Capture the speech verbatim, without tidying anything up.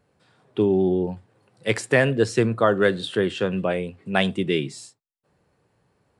to extend the SIM card registration by ninety days.